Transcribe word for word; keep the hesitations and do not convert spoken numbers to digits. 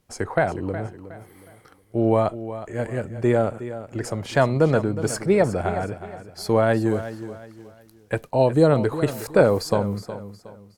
sig själv. Och jag, jag, det jag liksom kände när du beskrev det här så är ju ett avgörande skifte och som